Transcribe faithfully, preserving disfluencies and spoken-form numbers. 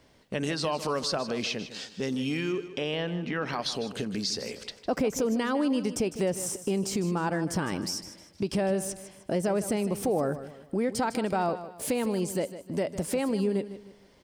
and his offer of salvation, then you and your household can be saved. Okay, so now we need to take this into modern times, because as I was saying before, we're talking about families that, that the family unit